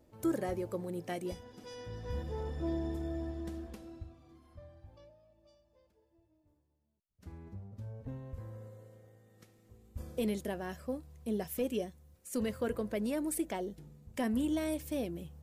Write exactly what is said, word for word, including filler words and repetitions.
tu radio comunitaria. En el trabajo, en la feria, su mejor compañía musical, Camila F M.